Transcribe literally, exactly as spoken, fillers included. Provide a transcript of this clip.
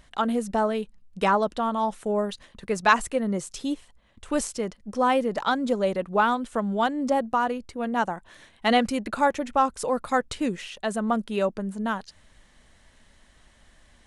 on his belly, galloped on all fours, took his basket in his teeth, twisted, glided, undulated, wound from one dead body to another, and emptied the cartridge box or cartouche as a monkey opens a nut.